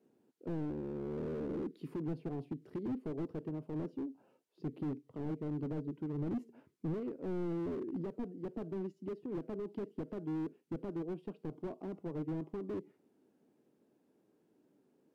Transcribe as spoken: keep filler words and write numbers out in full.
euh, qu'il faut bien sûr ensuite trier, il faut retraiter l'information, ce qui est le travail quand même de base de tout journaliste, mais euh, il n'y a pas, il n'y a pas d'investigation, il n'y a pas d'enquête, il n'y a pas de, il n'y a pas de recherche d'un point A pour arriver à un point B.